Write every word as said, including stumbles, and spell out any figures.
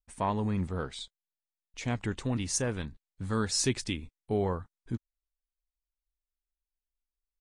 following verse. Chapter twenty-seven, verse sixty, or, who